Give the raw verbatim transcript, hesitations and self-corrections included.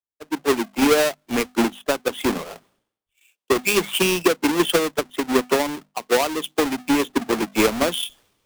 την πολιτεία με κλειστά τα σύνορα. Το τι ισχύει για την είσοδο ταξιδιωτών από άλλες πολιτείες στην πολιτεία μας